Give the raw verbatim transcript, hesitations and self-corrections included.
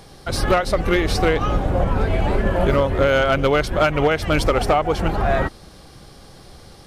That's, that's a greatest threat, you know, uh, in the West in the Westminster establishment.